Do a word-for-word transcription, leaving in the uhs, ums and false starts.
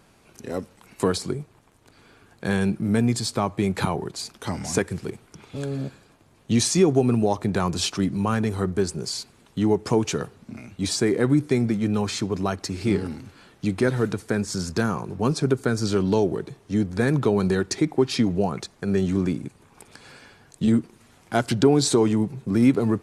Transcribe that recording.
Yep. Firstly. And men need to stop being cowards. Come on. Secondly. Mm. You see a woman walking down the street minding her business. You approach her. Mm. You say everything that you know she would like to hear. Mm. You get her defenses down. Once her defenses are lowered, you then go in there, take what you want, and then you leave. You, after doing so, you leave and